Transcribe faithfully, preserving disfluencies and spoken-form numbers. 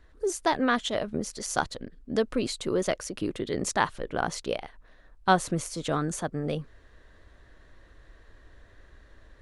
"Was that matter of Mister Sutton, the priest who was executed in Stafford last year?" asked Mister John suddenly.